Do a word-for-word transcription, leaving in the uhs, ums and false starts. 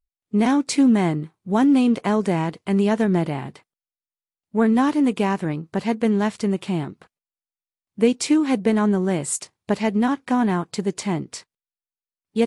Now two men, one named Eldad and the other Medad, were not in the gathering but had been left in the camp. They too had been on the list, but had not gone out to the tent. Yet